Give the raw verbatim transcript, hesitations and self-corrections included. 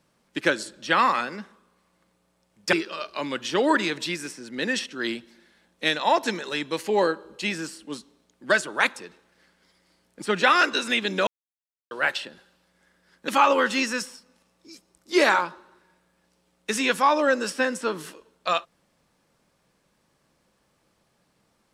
Because John did a majority of Jesus' ministry, and ultimately before Jesus was resurrected. And so John doesn't even know resurrection. The follower of Jesus, yeah. Is he a follower in the sense of uh,